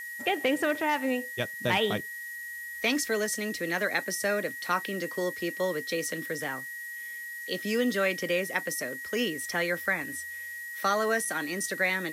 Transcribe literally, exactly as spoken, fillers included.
Good. Thanks so much for having me. Yep. Thanks. Bye. Bye. Thanks for listening to another episode of Talking to Cool People with Jason Frizzell. If you enjoyed today's episode, please tell your friends. Follow us on Instagram and